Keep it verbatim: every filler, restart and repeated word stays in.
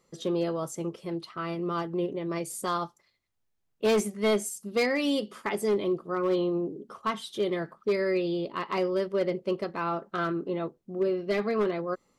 Jamia Wilson, Kim Ty, and Maud Newton, and myself, is this very present and growing question or query I, I live with and think about, um, you know, with everyone I work with.